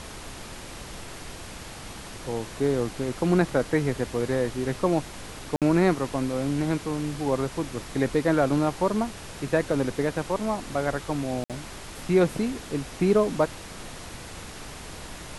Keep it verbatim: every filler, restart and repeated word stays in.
Ok, ok. Es como una estrategia, se podría decir. Es como, como un ejemplo, cuando un ejemplo un jugador de fútbol que le pega el balón de una forma y sabe que cuando le pega esa forma va a agarrar como sí o sí el tiro va.